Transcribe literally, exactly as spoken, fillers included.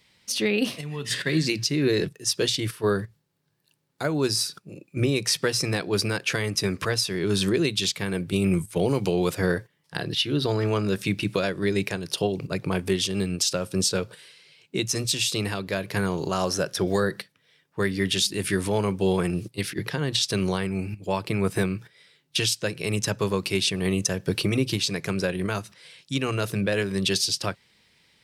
history. And what's crazy too, especially for, I was, me expressing that was not trying to impress her. It was really just kind of being vulnerable with her. And she was only one of the few people that really kind of told like my vision and stuff. And so it's interesting how God kind of allows that to work, where you're just, if you're vulnerable and if you're kind of just in line walking with him, just like any type of vocation or any type of communication that comes out of your mouth, you know nothing better than just to talk.